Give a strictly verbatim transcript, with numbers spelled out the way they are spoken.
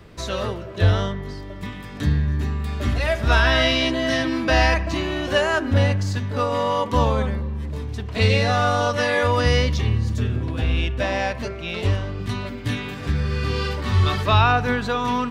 So dumps, they're flying them back to the Mexico border to pay all their wages to wait back again. My father's own